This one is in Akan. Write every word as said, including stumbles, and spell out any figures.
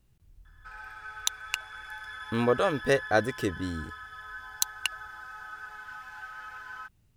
Mbɔdɔmpɛ adze kabii.